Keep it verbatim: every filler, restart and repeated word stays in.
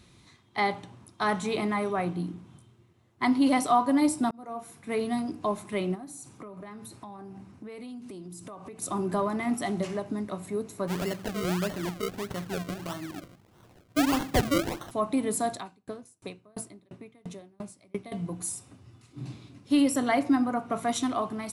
at R G N I Y D. And he has organized number of training of trainers programs on varying themes, topics on governance and development of youth for the elected members in the People's of Local Government. He has published forty research articles, papers in reputed journals, edited books. He is a life member of Professional Organized